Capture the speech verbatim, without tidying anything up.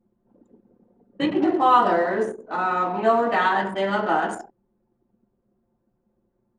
Thinking of fathers, um, we know our dads, they love us.